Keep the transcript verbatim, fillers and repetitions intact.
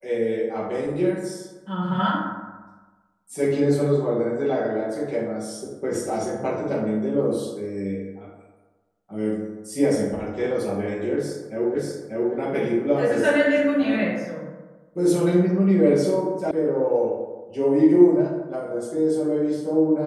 eh, Avengers. Ajá. Sé quiénes son los Guardianes de la Galaxia, que además pues hacen parte también de los, eh, a, a ver, sí, hacen parte de los Avengers. Es una película, Esos son pues, el mismo universo. pues son el mismo universo, pero yo vi una, la verdad es que solo he visto una.